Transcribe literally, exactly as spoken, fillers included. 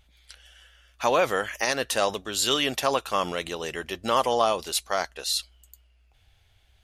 However, Anatel, the Brazilian telecom regulator, did not allow this practice.